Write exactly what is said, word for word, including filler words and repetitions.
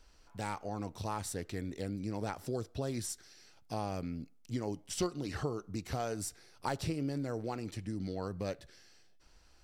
that Arnold Classic. And, and, you know, that fourth place, um, you know, certainly hurt because I came in there wanting to do more, but